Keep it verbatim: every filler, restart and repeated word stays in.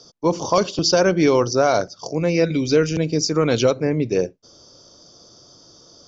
گفت خاک تو سر بیورزت، خون یه لوزر جون کسی رو نجات نمیده.